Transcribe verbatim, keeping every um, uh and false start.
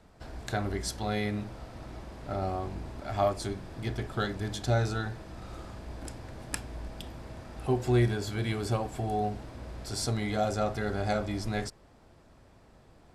kind of explain um, how to get the correct digitizer. Hopefully this video is helpful to some of you guys out there that have these next